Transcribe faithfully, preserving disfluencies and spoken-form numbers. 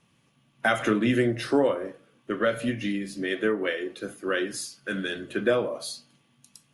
After leaving Troy, the refugees made their way to Thrace and then to Delos.